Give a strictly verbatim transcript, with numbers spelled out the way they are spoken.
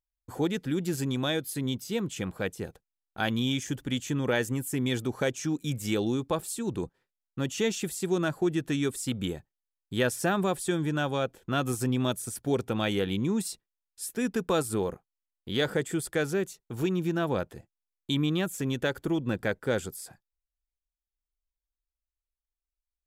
Выходит, люди занимаются не тем, чем хотят. Они ищут причину разницы между «хочу» и «делаю» повсюду, но чаще всего находят ее в себе. Я сам во всем виноват, надо заниматься спортом, а я ленюсь, стыд и позор. Я хочу сказать, вы не виноваты. И меняться не так трудно, как кажется.